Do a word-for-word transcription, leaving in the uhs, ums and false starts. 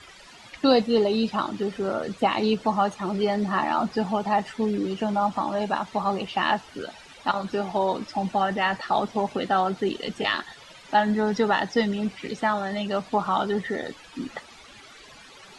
设计了一场就是假意富豪强奸他，然后最后他出于正当防卫把富豪给杀死，然后最后从富豪家逃脱回到了自己的家，完了之后就把罪名指向了那个富豪，就是